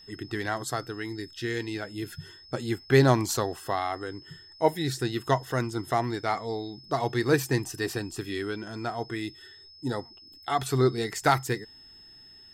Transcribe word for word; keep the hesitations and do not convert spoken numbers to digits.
you've been doing outside the ring, the journey that you've that you've been on so far, and obviously you've got friends and family that'll that'll be listening to this interview, and, and that'll be, you know, absolutely ecstatic.